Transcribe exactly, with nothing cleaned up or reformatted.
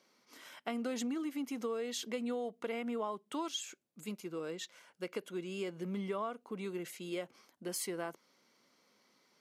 Em dois mil e vinte e dois, ganhou o Prémio Autores vinte e dois da categoria de Melhor Coreografia da Sociedade.